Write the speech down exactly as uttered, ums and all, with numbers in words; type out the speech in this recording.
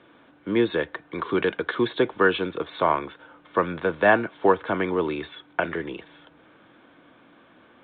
Music included acoustic versions of songs from the then forthcoming release, Underneath.